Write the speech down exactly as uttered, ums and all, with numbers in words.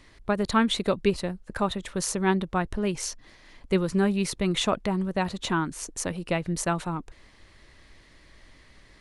By the time she got better, the cottage was surrounded by police. There was no use being shot down without a chance, so he gave himself up.